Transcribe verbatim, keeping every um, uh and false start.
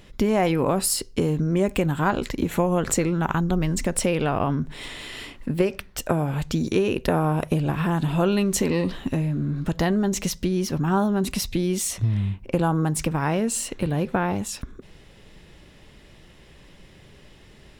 Det er jo også øh, mere generelt i forhold til, når andre mennesker taler om vægt og diæter, eller har en holdning til, øh, hvordan man skal spise, hvor meget man skal spise, mm. eller om man skal vejes eller ikke vejes.